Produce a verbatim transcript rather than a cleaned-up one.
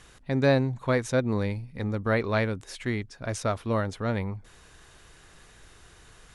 And then, quite suddenly, in the bright light of the street, I saw Florence running.